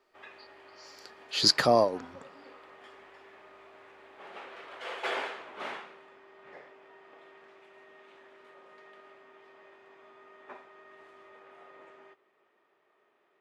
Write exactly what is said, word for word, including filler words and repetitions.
She's called.